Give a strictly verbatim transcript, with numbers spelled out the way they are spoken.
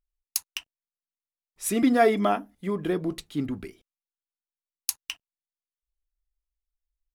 Simbi Nyaima yudre but Kindu Bay.